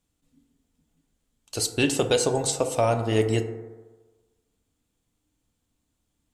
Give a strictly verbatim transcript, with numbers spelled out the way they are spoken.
Das Bildverbesserungsverfahren reagiert